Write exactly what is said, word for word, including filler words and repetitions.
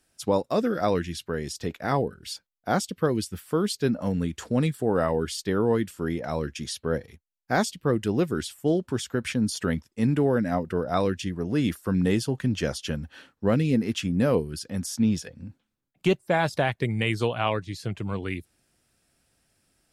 While other allergy sprays take hours, Astepro is the first and only twenty-four hour steroid-free allergy spray. Astepro delivers full prescription-strength indoor and outdoor allergy relief from nasal congestion, runny and itchy nose, and sneezing. Get fast-acting nasal allergy symptom relief